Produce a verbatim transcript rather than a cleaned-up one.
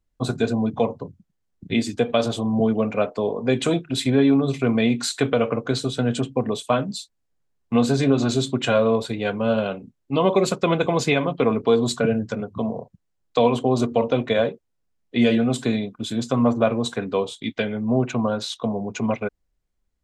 ¿O se te hace muy corto? Y si te pasas un muy buen rato. De hecho, inclusive hay unos remakes que, pero creo que estos son hechos por los fans. No sé si los has escuchado, se llaman, no me acuerdo exactamente cómo se llama, pero le puedes buscar en internet como todos los juegos de Portal que hay. Y hay unos que inclusive están más largos que el dos y tienen mucho más, como mucho más